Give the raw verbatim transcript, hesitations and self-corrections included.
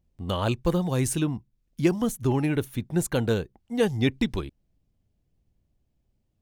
നാൽപ്പതാം വയസ്സിലും എം.എസ്. ധോണിയുടെ ഫിറ്റ്നസ് കണ്ട് ഞാൻ ഞെട്ടിപ്പോയി.